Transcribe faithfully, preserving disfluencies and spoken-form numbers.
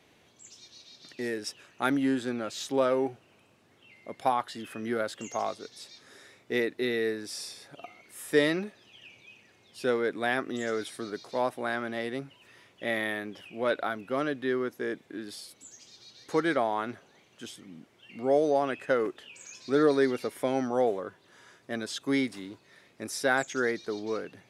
is I'm using a slow epoxy from U S Composites. It is thin, so it lam you know is for the cloth laminating. And what I'm going to do with it is put it on, just roll on a coat, literally with a foam roller and a squeegee, and saturate the wood.